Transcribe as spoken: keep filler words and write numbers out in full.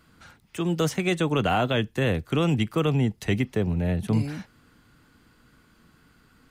좀 더 세계적으로 나아갈 때 그런 밑거름이 되기 때문에 좀 네.